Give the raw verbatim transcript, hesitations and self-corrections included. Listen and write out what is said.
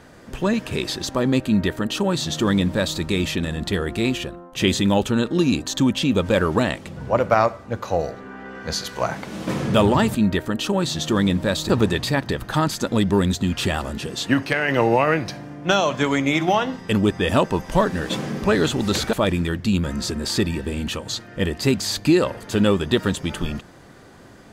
Play cases by making different choices during investigation and interrogation, chasing alternate leads to achieve a better rank. What about Nicole, Missus Black? The lifing different choices during investigation of a detective constantly brings new challenges. You carrying a warrant? No, do we need one? And with the help of partners, players will discuss fighting their demons in the City of Angels. And it takes skill to know the difference between